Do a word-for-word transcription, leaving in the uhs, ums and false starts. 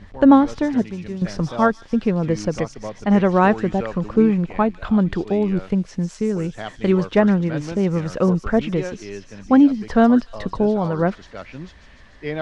The master had been doing some hard thinking on this subject, and had arrived at that conclusion quite common to all who think sincerely, that he was generally the slave of his own prejudices, when he determined to call on the Rev.